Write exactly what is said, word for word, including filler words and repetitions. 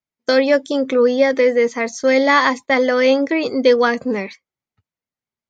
Repertorio que incluía desde zarzuela hasta Lohengrin de Wagner.